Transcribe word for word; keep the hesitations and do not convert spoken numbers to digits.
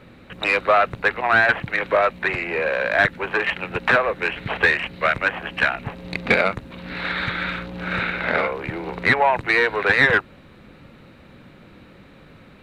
Me about, they're going to ask me about the uh, acquisition of the television station by Missus Johnson. Yeah. So you you won't be able to hear it